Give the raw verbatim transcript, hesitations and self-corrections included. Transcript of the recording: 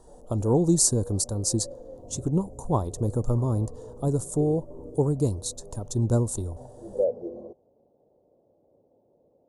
Under all these circumstances, she could not quite make up her mind either for or against Captain Bellfield.